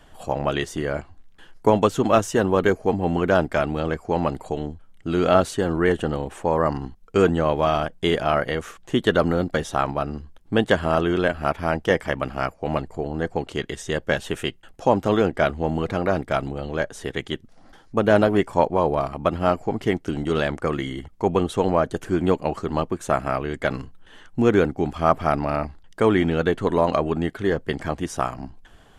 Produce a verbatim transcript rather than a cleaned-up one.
ของมาเลเซียกองประชุมอาเซียนว่าด้วยความร่วมมือด้านการเมืองและความมั่นคงหรือ ASEAN Regional Forum เอิ้นย่อว่า เอ อาร์ เอฟ ที่จะดำเนินไปสามวันแม้นจะหารือและหาทางแก้ไขปัญหาความมั่นคงในขอบเขตเอเชียแปซิฟิกพร้อมทั้งเรื่องการร่วมมือทางด้านการเมืองและเศรษฐกิจบรรดานักวิเคราะห์ว่าว่าปัญหาความเข่งตึงอยู่แหลมเกาหลีก็เบิ่งทรงว่าจะถึงยกเอาขึ้นมาปรึกษาหารือกันเมื่อเดือนกุมภาพันธ์ผ่านมาเกาหลีเหนือได้ทดลองอาวุธนิวเคลียร์เป็นครั้งที่สาม